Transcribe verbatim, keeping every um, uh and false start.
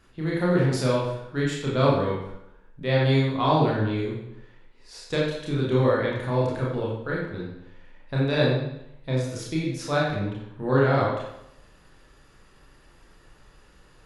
He recovered himself, reached the bell rope. "Damn you, I'll learn you," stepped to the door and called a couple of brakemen, and then, as the speed slackened, roared out,